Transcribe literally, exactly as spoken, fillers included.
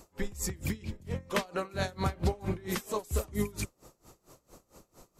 P C V, God don't let my bone be so so use.